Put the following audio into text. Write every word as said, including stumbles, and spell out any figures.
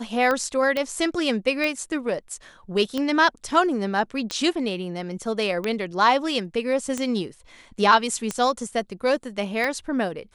Hair restorative simply invigorates the roots, waking them up, toning them up, rejuvenating them until they are rendered lively and vigorous as in youth. The obvious result is that the growth of the hair is promoted.